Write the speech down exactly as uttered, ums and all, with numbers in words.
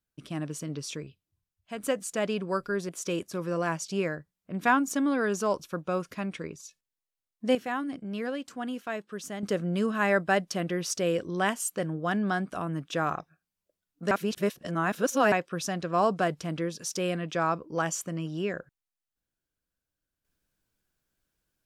the cannabis industry. Headset studied workers at states over the last year and found similar results for both countries. They found that nearly twenty-five percent of new hire bud tenders stay less than one month on the job. five percent of all bud tenders stay in a job less than a year.